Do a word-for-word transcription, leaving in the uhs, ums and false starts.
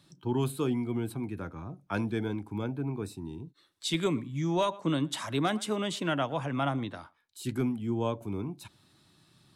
도로서 임금을 섬기다가 안 되면 그만두는 것이니 지금 유와 군은 자리만 채우는 신하라고 할 만합니다. 지금 유와 군은 자...